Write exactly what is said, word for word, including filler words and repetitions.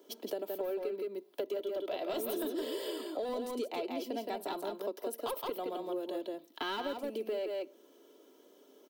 mit einer Folge, mit, bei der du dabei warst und, und die eigentlich für einen ganz anderen Podcast aufgenommen wurde. Aber die liebe